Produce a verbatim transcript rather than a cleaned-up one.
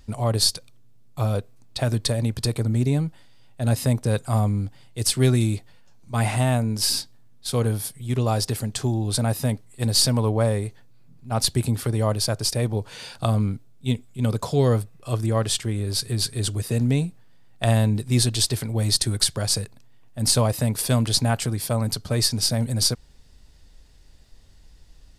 an artist uh, tethered to any particular medium. And I think that um, it's really my hands sort of utilize different tools. And I think in a similar way, not speaking for the artists at this table, um, you, you know, the core of, of the artistry is, is, is within me. And these are just different ways to express it. And so I think film just naturally fell into place in the same, in a